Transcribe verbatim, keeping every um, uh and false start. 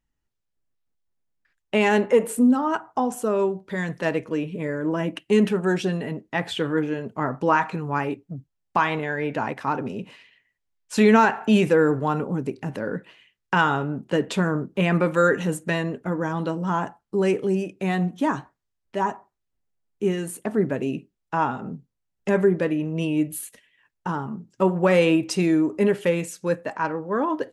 And it's not also parenthetically here, like introversion and extroversion are black and white binary dichotomy. So you're not either one or the other. Um, the term ambivert has been around a lot lately. And yeah, that is everybody. Um, everybody needs um, a way to interface with the outer world